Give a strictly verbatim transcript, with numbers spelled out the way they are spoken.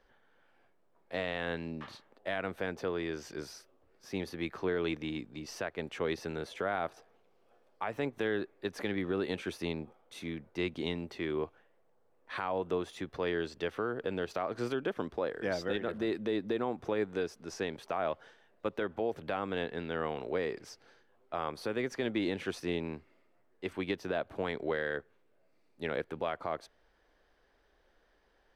And Adam Fantilli is, is seems to be clearly the, the second choice in this draft. I think there it's going to be really interesting to dig into how those two players differ in their style, because they're different players. Yeah, very they, don't, they, they, they don't play this the same style, but they're both dominant in their own ways. Um, so I think it's going to be interesting if we get to that point where, you know, if the Blackhawks